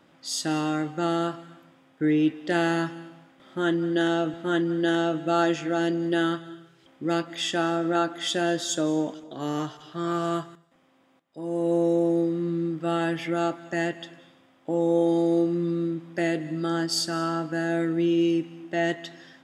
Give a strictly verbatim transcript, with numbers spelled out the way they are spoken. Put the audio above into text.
Sarva Prita Hanna Hanna Vajrana Raksha Raksha So Aha Om Vajrapet Om Pedma Savari Pet